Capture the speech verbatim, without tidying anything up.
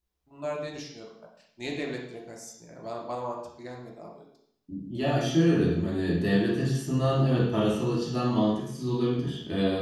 Bunlar diye düşünüyorum ben. Niye devlet direkt açsın yani? Bana, bana mantıklı gelmedi abi. Ya şöyle dedim, hani devlet açısından evet parasal açıdan mantıksız olabilir. Ee,